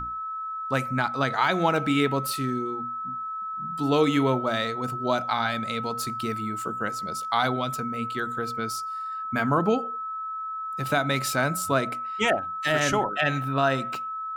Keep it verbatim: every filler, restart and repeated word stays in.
Like not like I want to be able to blow you away with what I'm able to give you for Christmas. I want to make your Christmas memorable, if that makes sense. Like, yeah, for and, sure. And like,